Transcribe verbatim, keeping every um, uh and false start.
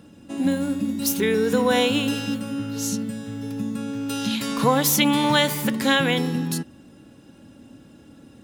moves through the waves, coursing with the current.